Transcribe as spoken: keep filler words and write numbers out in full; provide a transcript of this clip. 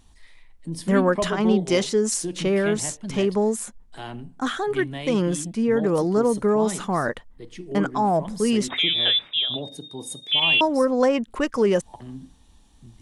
There were tiny dishes, chairs, tables, a hundred things dear to a little girl's heart, and all pleased. All were laid quickly aside.